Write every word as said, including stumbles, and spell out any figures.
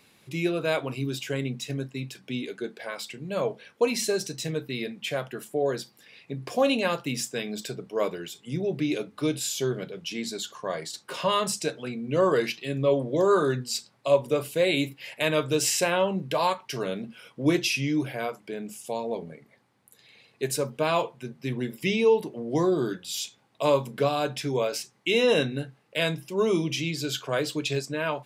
deal of that when he was training Timothy to be a good pastor. No. What he says to Timothy in chapter four is, in pointing out these things to the brothers, you will be a good servant of Jesus Christ, constantly nourished in the words of the faith and of the sound doctrine which you have been following. It's about the, the revealed words of God to us in and through Jesus Christ, which has now